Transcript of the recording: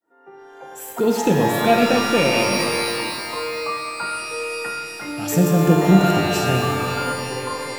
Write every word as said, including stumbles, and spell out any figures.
少しでも好かれたくて浅井さんとコンタクトにしたいんだ。